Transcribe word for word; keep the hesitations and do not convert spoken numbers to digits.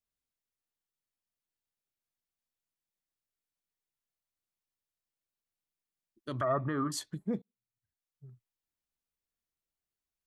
The bad news.